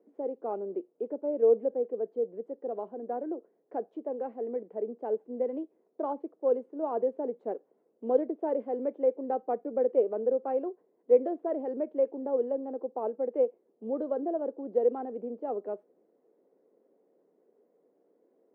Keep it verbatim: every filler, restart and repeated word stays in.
సరికానుంది. ఇకపై రోడ్లపైకి వచ్చే ద్విచక్ర వాహనదారులు ఖచ్చితంగా హెల్మెట్ ధరించాల్సిందేనని ట్రాఫిక్ పోలీసులు ఆదేశాలిచ్చారు. మొదటిసారి హెల్మెట్ లేకుండా పట్టుబడితే వంద రూపాయలు, రెండోసారి హెల్మెట్ లేకుండా ఉల్లంఘనకు పాల్పడితే మూడు వందల వరకు జరిమానా విధించే అవకాశం